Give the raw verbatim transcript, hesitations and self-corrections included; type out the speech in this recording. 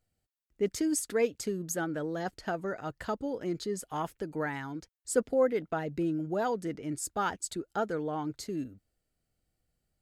The two straight tubes on the left hover a couple inches off the ground, supported by being welded in spots to other long tubes.